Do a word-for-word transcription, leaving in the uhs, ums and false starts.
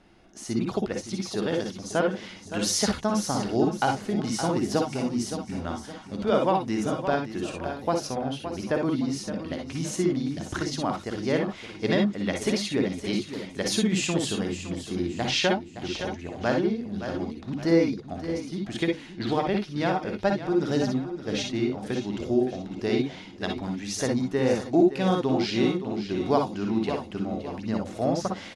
Ces microplastiques seraient responsables de certains syndromes affaiblissant les organismes humains. On peut avoir des impacts sur la croissance, le métabolisme, la glycémie, la pression artérielle et même la sexualité. La solution serait limiter l'achat de produits emballés, notamment des bouteilles en plastique, puisque je vous rappelle qu'il n'y a pas de bonne raison d'acheter en fait votre eau en bouteille. D'un point de vue sanitaire, aucun danger donc de boire de l'eau directement au robinet en France.